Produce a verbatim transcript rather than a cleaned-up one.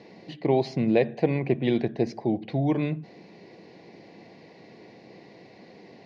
Durch großen Lettern gebildete Skulpturen